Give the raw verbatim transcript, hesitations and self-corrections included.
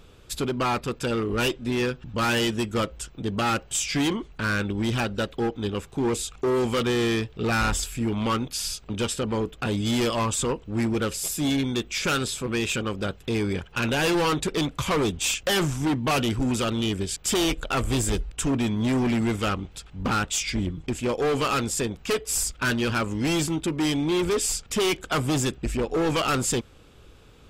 to the Bath Hotel right there by the gut, the Bath Stream, and we had that opening, of course, over the last few months, just about a year or so. We would have seen the transformation of that area, and I want to encourage everybody who's on Nevis, take a visit to the newly revamped Bath Stream. If you're over on Saint Kitts and you have reason to be in Nevis, take a visit. If you're over on Saint